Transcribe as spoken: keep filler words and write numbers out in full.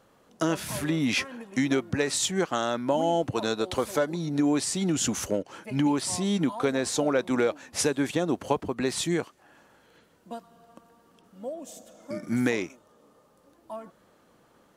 inflige une blessure à un membre de notre famille, nous aussi nous souffrons, nous aussi nous connaissons la douleur. Ça devient nos propres blessures. Mais